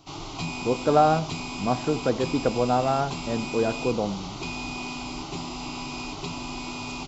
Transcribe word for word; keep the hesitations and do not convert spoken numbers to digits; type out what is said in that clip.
Dhokla, mushroom spaghetti carbonara, and oyakodon.